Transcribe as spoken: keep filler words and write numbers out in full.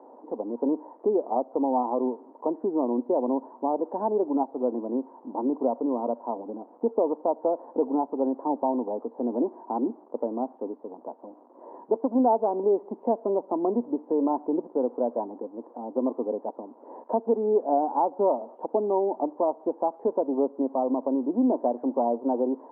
छ भन्ने पनि केही हदसम्म उहाँहरू कन्फ्युजमा हुनुहुन्छ या भनौँ उहाँहरूले कहाँनिर गुनासो गर्ने भने भन्ने कुरा पनि उहाँलाई थाहा हुँदैन। त्यस्तो अवस्था छ र गुनासो गर्ने ठाउँ पाउनु भएको छैन भने हामी तपाईँमा चौबिसै घन्टा छौँ। दर्शकवृन्द, आज हामीले शिक्षासँग सम्बन्धित विषयमा केन्द्रित गरेर कुराकानी गर्ने जमर्को गरेका छौँ। खास गरी आज छप्पन्नौँ अन्तर्राष्ट्रिय साक्षरता दिवस नेपालमा पनि विभिन्न कार्यक्रमको आयोजना गरी